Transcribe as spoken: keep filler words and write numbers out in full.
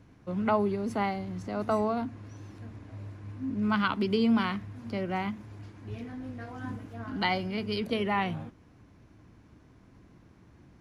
đâu vô xe xe ô tô á, mà họ bị điên mà trừ ra đây cái kiểu chi đây